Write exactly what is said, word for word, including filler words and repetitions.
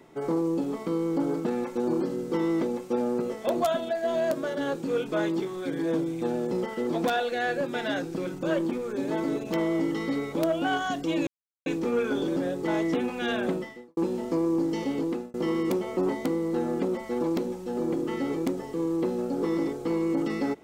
Obalga manatul bajure Obalga manatul bajure Ola titul bajinga